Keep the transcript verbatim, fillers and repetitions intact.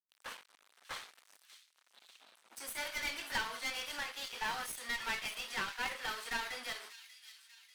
చూసారు కదండి, బ్లౌజ్ అనేది మనకి ఇలా వస్తుంది అనమాట. ఇది జాకార్డ్ బ్లౌజ్ రావడం జరుగుతుంది.